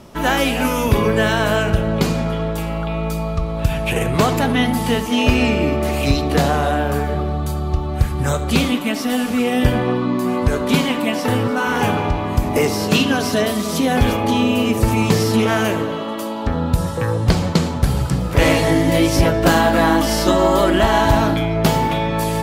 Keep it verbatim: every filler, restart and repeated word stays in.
Hay luna remotamente digital. No tiene que hacer bien, no tiene que hacer mal. Es inocencia artificial. Prende y se apaga sola.